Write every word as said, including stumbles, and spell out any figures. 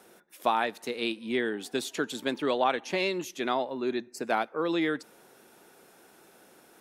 five to eight years. This church has been through a lot of change. Janelle alluded to that earlier.